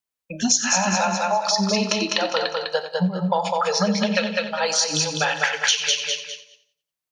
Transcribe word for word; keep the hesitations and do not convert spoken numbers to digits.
This has approximately doubled the number of presently recognized new band chips.